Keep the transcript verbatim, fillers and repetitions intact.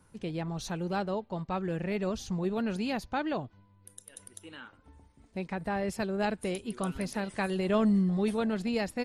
Que ya hemos saludado con Pablo Herreros. Muy buenos días, Pablo. Gracias, Cristina. Encantada de saludarte. Y con César Calderón. Muy buenos días, César.